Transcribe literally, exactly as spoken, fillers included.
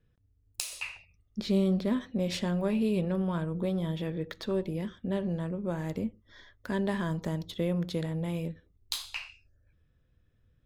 Jinja neshangwa haihi n'omwaro gw'enyanja Victoria nari narubaare kandi aha ntandikiro y'omugyera Nile.